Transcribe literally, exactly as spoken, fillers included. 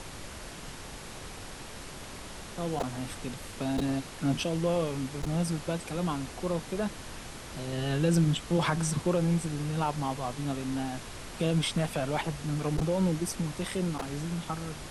طبعا هيختلف. فانا ان شاء الله بمناسبه بقى الكلام عن الكوره وكده، آه لازم نشوفوا حجز كوره ننزل نلعب مع بعضينا، لان كده مش نافع الواحد من رمضان وجسمه تخن، عايزين نحرك